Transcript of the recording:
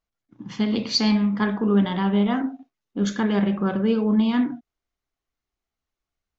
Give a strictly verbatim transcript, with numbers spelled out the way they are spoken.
Felixen kalkuluen arabera, Euskal Herriko erdigunean